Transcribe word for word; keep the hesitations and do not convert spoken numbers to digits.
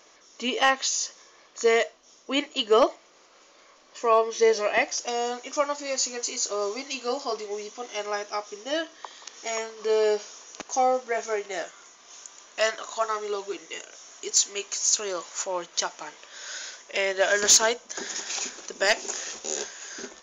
D X Z Wind Eagle from Zazar X, and in front of you, as you can see, is a Wind Eagle holding a weapon and light up in there, and the Core Braver in there, and a Konami logo in there. It's Mixed Thrill for Japan. And the other side, the back,